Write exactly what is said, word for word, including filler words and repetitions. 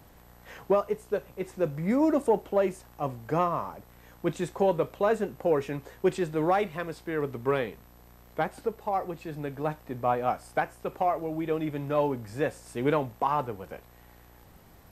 Well, it's the, it's the beautiful place of God, which is called the pleasant portion, which is the right hemisphere of the brain. That's the part which is neglected by us. That's the part where we don't even know exists. See, we don't bother with it.